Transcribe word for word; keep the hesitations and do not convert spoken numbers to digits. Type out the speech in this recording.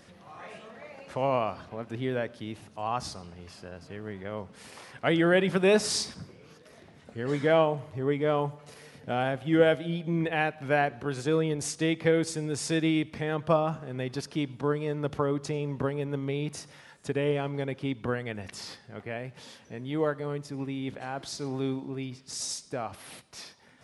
Oh, love to hear that, Keith. Awesome, he says. Here we go. Are you ready for this? Here we go. Here we go. Uh, if you have eaten at that Brazilian steakhouse in the city, Pampa, and they just keep bringing the protein, bringing the meat, today I'm going to keep bringing it, okay? And you are going to leave absolutely stuffed.